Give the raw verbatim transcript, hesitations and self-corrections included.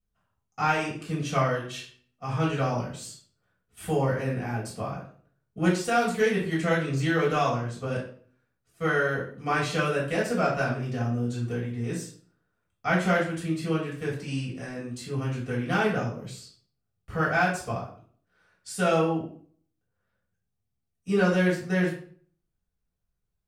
I can charge one hundred dollars for an ad spot, which sounds great if you're charging zero dollars, but for my show that gets about that many downloads in thirty days, I charge between two hundred fifty dollars and two hundred thirty-nine dollars per ad spot. So, you know, there's there's